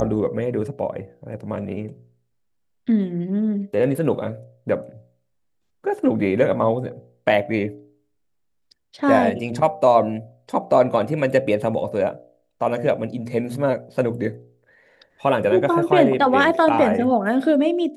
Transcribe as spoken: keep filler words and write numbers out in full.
เราดูแบบไม่ได้ดูสปอยอะไรประมาณนี้อืแต่มเรื่องนี้สนุกอ่ะแบบก็สนุกดีเรื่องเมาส์เนี่ยแปลกดีใช่แต่จริงๆชอบตอนชอบตอนก่อนที่มันจะเปลี่ยนสมองเสือตอนนั้นคือแบบมันอินเทนส์มากสนุกดีพอหลังจากนั้นก็คือตอนเปค่อยๆเปลี่ยนลี่ยนแต่ว่าไอ้ตอนเปลี่ยนสไตล์ มองนั่นคือไม่มี